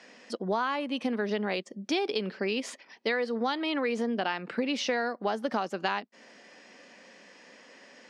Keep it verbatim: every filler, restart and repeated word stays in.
Why the conversion rates did increase, there is one main reason that I'm pretty sure was the cause of that.